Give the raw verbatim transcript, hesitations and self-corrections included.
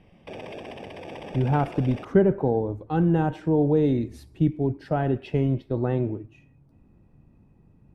You have to be critical of unnatural ways people try to change the language.